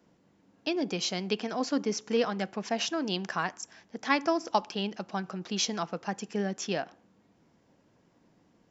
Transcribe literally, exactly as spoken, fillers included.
In addition, they can also display on their professional name cards the titles obtained upon completion of a particular tier.